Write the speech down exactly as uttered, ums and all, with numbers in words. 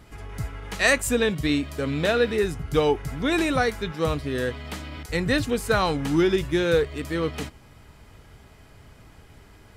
Excellent beat. The melody is dope. Really like the drums here. And this would sound really good if it was